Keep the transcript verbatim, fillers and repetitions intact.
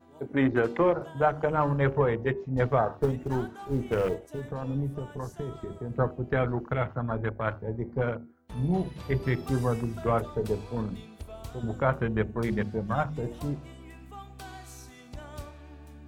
surprinzător, dacă n-au nevoie de cineva pentru, uite, pentru o anumită profesie, pentru a putea lucra așa mai departe. Adică nu efectiv mă duc doar să le pun o bucată de pâine pe masă, ci